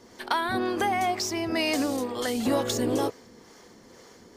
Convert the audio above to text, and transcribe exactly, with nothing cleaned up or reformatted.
Anteeksi minulle juoksen loppuun.